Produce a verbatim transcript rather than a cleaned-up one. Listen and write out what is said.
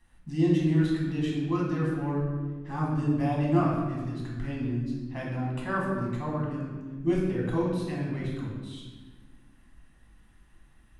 The engineer's condition would, therefore, have been bad enough if his companions had not carefully covered him with their coats and waistcoats.